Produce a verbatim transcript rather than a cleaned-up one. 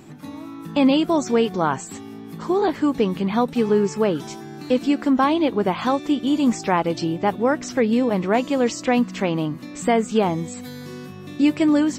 Enables weight loss. Hula hooping can help you lose weight. If you combine it with a healthy eating strategy that works for you and regular strength training, says Jens. You can lose